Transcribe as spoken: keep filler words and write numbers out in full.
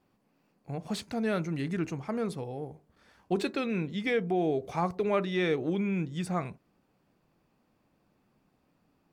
어? 허심탄회한 좀 얘기를 좀 하면서 어쨌든 이게 뭐 과학 동아리의 온 이상